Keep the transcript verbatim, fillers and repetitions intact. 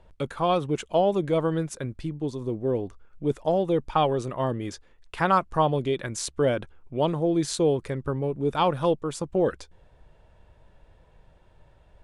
a cause which all the governments and peoples of the world, with all their powers and armies, cannot promulgate and spread, one holy soul can promote without help or support.